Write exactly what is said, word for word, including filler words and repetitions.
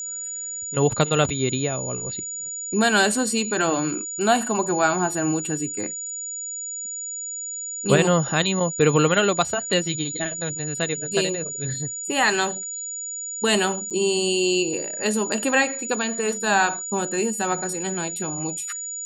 no buscando la pillería o algo así. Bueno, eso sí, pero mm, no es como que podamos hacer mucho, así que ni modo. Bueno, ánimo, pero por lo menos lo pasaste, así que ya no es necesario pensar en Sí, eso. sí, ah, no. Bueno, y eso, es que prácticamente esta, como te dije, estas vacaciones no he hecho mucho.